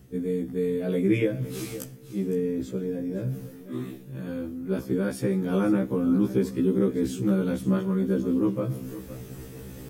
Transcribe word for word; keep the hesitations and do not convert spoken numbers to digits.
de, de alegría y de solidaridad. Eh, la ciudad se engalana con luces que yo creo que es una de las más bonitas de Europa.